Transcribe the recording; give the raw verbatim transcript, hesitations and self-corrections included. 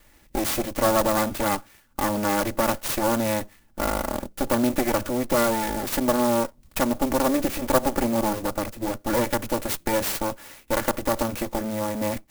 e si ritrova davanti a, a una riparazione uh, totalmente gratuita, e sembrano, diciamo, comportamenti fin troppo premurosi da parte di Apple. È capitato spesso, era capitato anche col mio iMac,